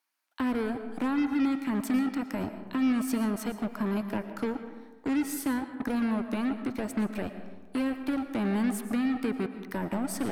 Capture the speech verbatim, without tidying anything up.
आरो रां होनाय खान्थिनि थाखाय आंनि सिगां सायख'खानाय कार्डखौ उरिस्सा ग्राम्य bank बिकासनिफ्राय Airtel payments bank debit कार्डआव सोलाय।